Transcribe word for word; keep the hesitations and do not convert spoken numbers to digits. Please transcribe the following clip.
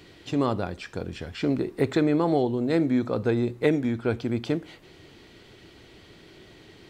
Kimi aday çıkaracak? Şimdi Ekrem İmamoğlu'nun en büyük adayı, en büyük rakibi kim?